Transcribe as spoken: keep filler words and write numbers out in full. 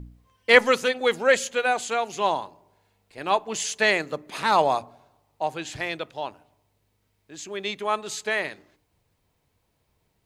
Everything we've rested ourselves on cannot withstand the power of his hand upon it. This we need to understand.